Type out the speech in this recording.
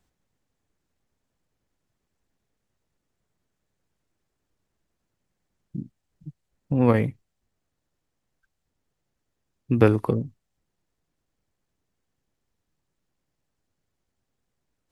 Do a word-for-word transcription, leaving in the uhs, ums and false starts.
वही। बिल्कुल।